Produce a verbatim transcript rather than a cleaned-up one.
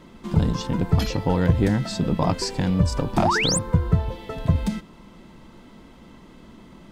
And then you just need to punch a hole right here so the box can still pass through.